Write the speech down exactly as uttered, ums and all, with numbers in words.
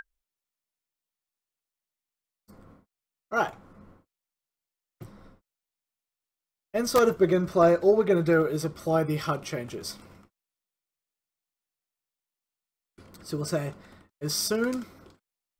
Alright. Inside of begin play, all we're going to do is apply the H U D changes. So we'll say, as soon